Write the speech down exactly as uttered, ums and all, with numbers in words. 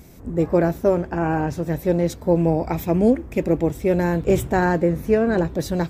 de corazón a asociaciones como AFAMUR, que proporcionan esta atención a las personas